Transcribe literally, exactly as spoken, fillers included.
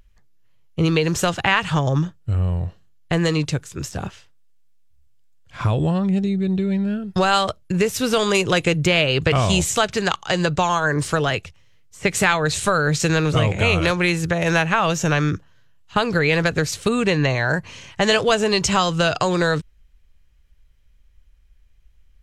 And he made himself at home. Oh. And then he took some stuff. How long had he been doing that? Well, this was only like a day, but oh. he slept in the in the barn for like six hours first, and then was like, oh, hey, it. nobody's been in that house, and I'm hungry, and I bet there's food in there. And then it wasn't until the owner of